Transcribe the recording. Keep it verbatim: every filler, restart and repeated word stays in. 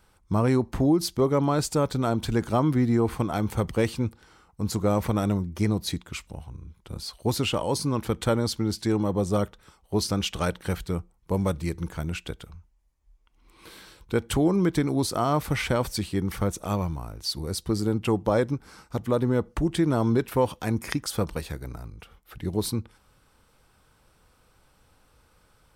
Mariupols Bürgermeister hat in einem Telegram-Video von einem Verbrechen und sogar von einem Genozid gesprochen. Das russische Außen- und Verteidigungsministerium aber sagt, Russlands Streitkräfte bombardierten keine Städte. Der Ton mit den U S A verschärft sich jedenfalls abermals. U S-Präsident Joe Biden hat Wladimir Putin am Mittwoch einen Kriegsverbrecher genannt. Für die Russen